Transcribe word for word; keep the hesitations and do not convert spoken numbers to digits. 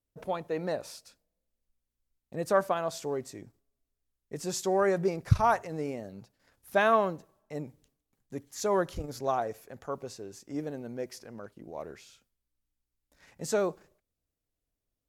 point they missed. And it's our final story too. It's a story of being caught in the end, found in the sower king's life and purposes, even in the mixed and murky waters. And so